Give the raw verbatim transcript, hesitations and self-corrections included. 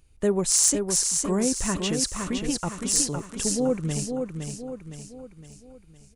There were six, there were six grey patches, patches up the slope toward me. Toward me.